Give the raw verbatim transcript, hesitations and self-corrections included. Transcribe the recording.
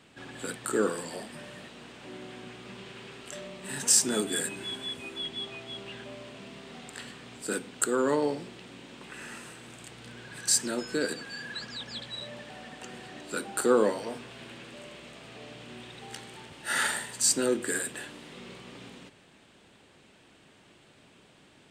The girl. It's no good. The girl. It's no good. The girl. It's no good.